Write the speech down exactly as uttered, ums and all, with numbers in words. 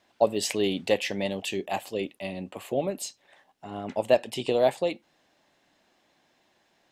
obviously detrimental to athlete and performance um, of that particular athlete.